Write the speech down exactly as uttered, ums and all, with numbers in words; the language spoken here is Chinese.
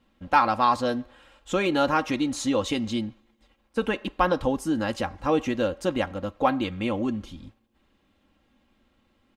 很大的发生，所以呢，他决定持有现金。这对一般的投资人来讲，他会觉得这两个的关联没有问题。